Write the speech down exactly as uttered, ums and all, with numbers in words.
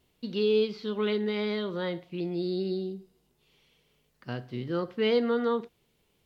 naviguer sur les mers infinies. Qu'as-tu donc fait, mon enfant?